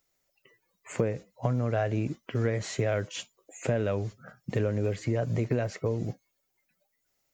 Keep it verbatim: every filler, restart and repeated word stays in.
Fue Honorary Research Fellow de la Universidad de Glasgow.